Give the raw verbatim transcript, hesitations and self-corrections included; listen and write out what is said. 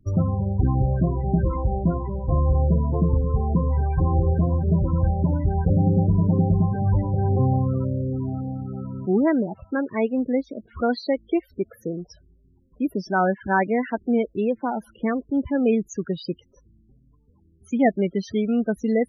Woher merkt man eigentlich, ob Frösche giftig sind? Diese schlaue Frage hat mir Eva aus Kärnten per Mail zugeschickt. Sie hat mir geschrieben, dass sie